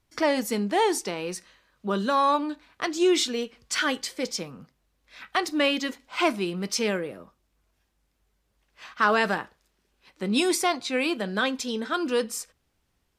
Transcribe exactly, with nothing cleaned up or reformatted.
Clothes in those days were long and usually tight-fitting and made of heavy material. However, the new century, the nineteen hundreds,